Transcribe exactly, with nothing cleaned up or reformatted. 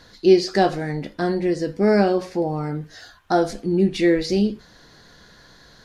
is governed under the Borough form of New Jersey.